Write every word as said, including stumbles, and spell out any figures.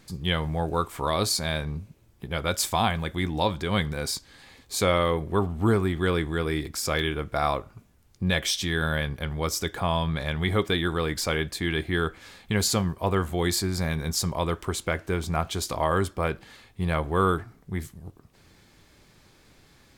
you know, more work for us, and, you know, that's fine. Like, we love doing this. So we're really, really, really excited about next year and, and what's to come. And we hope that you're really excited too, to hear, you know, some other voices and, and some other perspectives, not just ours, but, you know, we're, we've,